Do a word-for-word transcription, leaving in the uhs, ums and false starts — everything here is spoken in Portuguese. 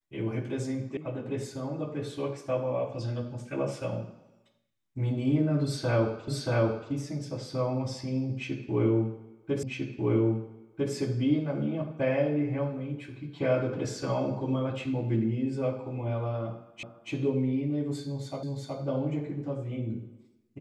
Eu representei a depressão da pessoa que estava lá fazendo a constelação. Menina do céu, do céu, que sensação assim, tipo, eu, tipo, eu percebi na minha pele realmente o que que é a depressão, como ela te mobiliza, como ela te domina e você não sabe, não sabe de onde aquilo está vindo.